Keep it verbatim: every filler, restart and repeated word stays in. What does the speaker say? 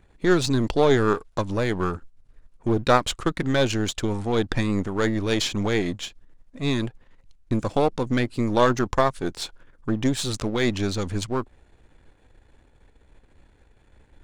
Here is an employer of labor who adopts crooked measures to avoid paying the regulation wage and, in the hope of making larger profits, reduces the wages of his workers.